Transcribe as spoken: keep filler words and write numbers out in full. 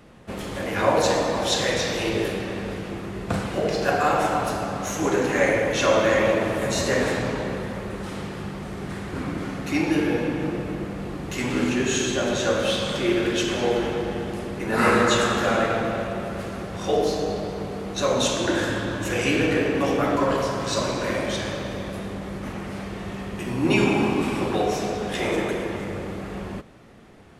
En hij houdt zijn afscheidsrede op de avond voordat hij zou lijden en sterven. Kinderen, kindertjes, staat er zelfs eerder gesproken in de Nederlandse vertaling. God zal ons spoedig verheerlijken, nog maar kort zal ik bij hem zijn. Een nieuw gebod geef ik